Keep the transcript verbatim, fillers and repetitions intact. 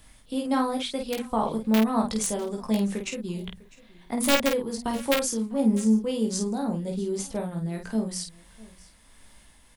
He acknowledged that he had fought with Morant to settle the claim for tribute, and said that it was by force of winds and waves alone that he was thrown on their coast.